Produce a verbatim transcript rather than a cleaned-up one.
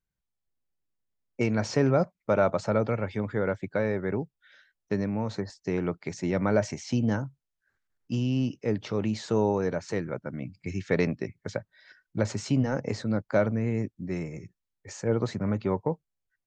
En la selva, para pasar a otra región geográfica de Perú, tenemos este, lo que se llama la cecina y el chorizo de la selva también, que es diferente. O sea, la cecina es una carne de cerdo, si no me equivoco,